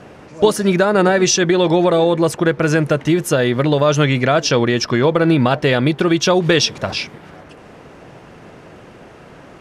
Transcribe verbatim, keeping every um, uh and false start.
Posljednjih dana najviše je bilo govora o odlasku reprezentativca i vrlo važnog igrača u riječkoj obrani Mateja Mitrovića u Bešiktaš.